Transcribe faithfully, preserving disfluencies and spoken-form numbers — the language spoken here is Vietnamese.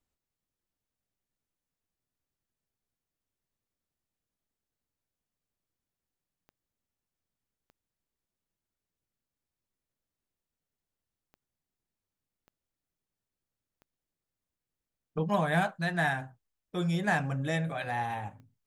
Đúng rồi á, nên là tôi nghĩ là mình lên gọi là